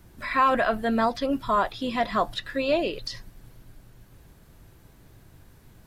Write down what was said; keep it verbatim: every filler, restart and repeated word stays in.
Proud of the melting pot he had helped create.